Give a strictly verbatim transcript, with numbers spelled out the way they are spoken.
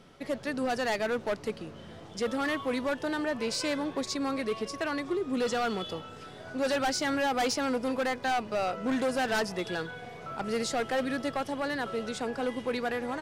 ক্ষেত্রে দু হাজার এগারোর পর থেকেই যে ধরনের পরিবর্তন আমরা দেশে এবং পশ্চিমবঙ্গে দেখেছি তার অনেকগুলি ভুলে যাওয়ার মতো। দু হাজার বাইশে আমরা বাইশে আমরা নতুন করে একটা বুলডোজার রাজ দেখলাম। আপনি যদি সরকারের বিরুদ্ধে কথা বলেন, আপনি যদি সংখ্যালঘু পরিবারের হন,